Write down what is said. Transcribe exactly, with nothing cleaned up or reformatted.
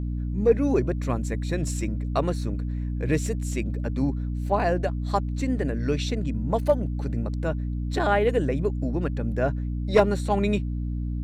ꯃꯔꯨꯑꯣꯏꯕ ꯇ꯭ꯔꯥꯟꯖꯦꯛꯁꯟꯁꯤꯡ ꯑꯃꯁꯨꯡ ꯔꯤꯁꯤꯠꯁꯤꯡ ꯑꯗꯨ ꯐꯥꯏꯜꯗ ꯍꯥꯞꯆꯤꯟꯗꯅ ꯂꯣꯏꯁꯪꯒꯤ ꯃꯐꯝ ꯈꯨꯗꯤꯡꯃꯛꯇ ꯆꯥꯏꯔꯒ ꯂꯩꯕ ꯎꯕ ꯃꯇꯝꯗ ꯌꯥꯝꯅ ꯁꯥꯎꯅꯤꯡꯉꯤ ꯫